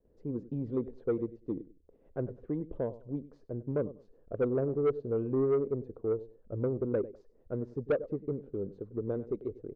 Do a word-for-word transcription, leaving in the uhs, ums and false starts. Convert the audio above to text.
he was easily persuaded to do, and the three passed weeks and months of a languorous and alluring intercourse among the lakes and the seductive influence of romantic Italy.